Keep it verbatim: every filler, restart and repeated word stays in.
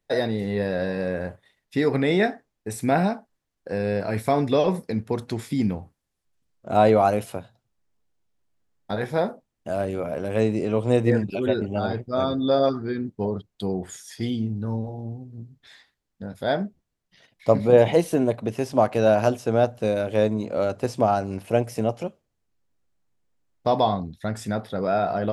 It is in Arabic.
يعني آه، في أغنية اسمها آه، I found love in Portofino. ايوه عارفها. عارفها؟ ايوه الاغاني دي، الاغنيه دي هي من الاغاني بتقول اللي انا I بحبها found جدا. love in Portofino. فاهم؟ طب حس انك بتسمع كده، هل سمعت اغاني، آه، تسمع عن فرانك سيناترا؟ طبعا فرانك سيناترا بقى I